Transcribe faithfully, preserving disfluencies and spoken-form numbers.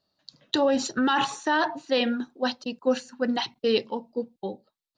Doedd Martha ddim wedi gwrthwynebu o gwbl.